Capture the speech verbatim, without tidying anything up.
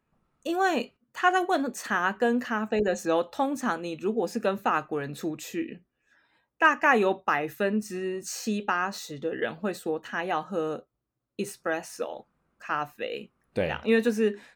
因为他在问茶跟咖啡的时候，通常你如果是跟法国人出去，大概有百分之七八十的人会说他要喝 espresso 咖啡，对，因为就是